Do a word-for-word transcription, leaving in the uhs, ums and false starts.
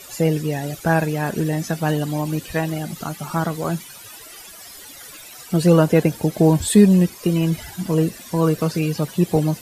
selviää ja pärjää. Yleensä välillä mulla on migreenejä, mutta aika harvoin. No silloin tietenkin kun synnytti, niin oli, oli tosi iso kipu, mutta